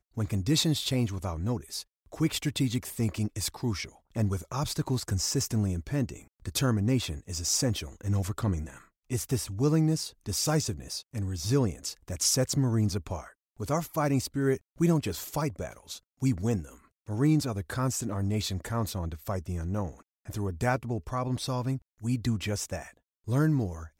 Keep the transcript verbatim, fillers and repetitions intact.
When conditions change without notice, quick strategic thinking is crucial. And with obstacles consistently impending, determination is essential in overcoming them. It's this willingness, decisiveness, and resilience that sets Marines apart. With our fighting spirit, we don't just fight battles, we win them. Marines are the constant our nation counts on to fight the unknown. And through adaptable problem solving, we do just that. Learn more